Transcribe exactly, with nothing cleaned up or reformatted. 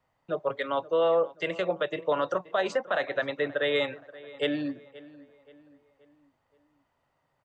No, porque no todo, tienes que competir con otros países para que también te entreguen el,